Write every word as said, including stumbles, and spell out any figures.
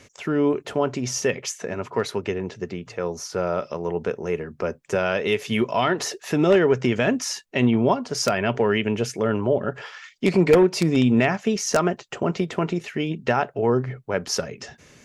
through twenty-sixth. And of course, we'll get into the details uh, a little bit later. But uh, if you aren't familiar with the event and you want to sign up or even just learn more, you can go to the N A F I Summit twenty twenty-three dot org website.